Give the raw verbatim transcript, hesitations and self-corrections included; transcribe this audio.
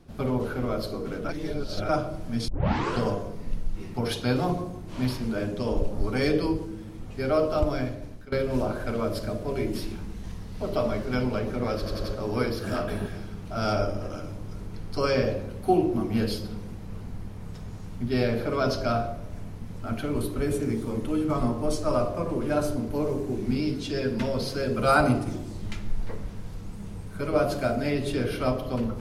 prvog hrvatskog redaktora. Mislim da je to pošteno, mislim da je to u redu, jer od tamo je krenula hrvatska policija. Od tamo je krenula i hrvatska vojska, ali a, to je kultno mjesto gdje je Hrvatska na čelu s predsjednikom Tuđmanom poslala prvu jasnu poruku: mi ćemo se braniti. Hrvatska neće šaptom